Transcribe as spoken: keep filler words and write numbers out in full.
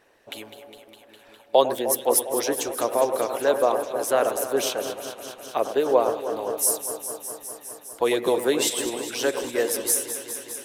On więc po spożyciu kawałka chleba zaraz wyszedł, a była noc. Po jego wyjściu rzekł Jezus: